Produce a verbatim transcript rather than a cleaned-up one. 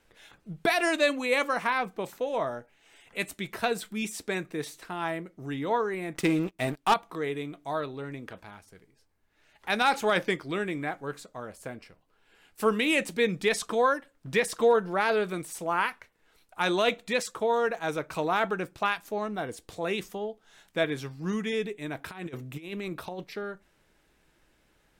better than we ever have before. It's because we spent this time reorienting and upgrading our learning capacities. And that's where I think learning networks are essential. For me, it's been Discord, Discord rather than Slack. I like Discord as a collaborative platform that is playful, that is rooted in a kind of gaming culture.